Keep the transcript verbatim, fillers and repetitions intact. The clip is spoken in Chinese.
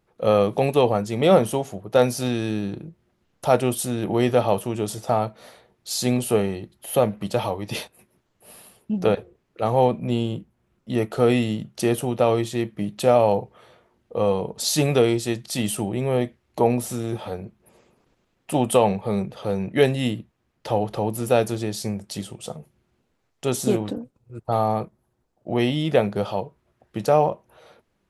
呃工作环境没有很舒服，但是它就是唯一的好处就是它薪水算比较好一点。嗯对，然后你也可以接触到一些比较呃新的一些技术，因为公司很注重、很很愿意投投资在这些新的技术上，这是也对。它唯一两个好比较